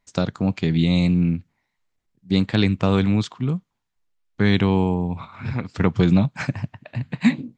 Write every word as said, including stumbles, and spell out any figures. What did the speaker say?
estar como que bien, bien calentado el músculo, pero, pero pues no.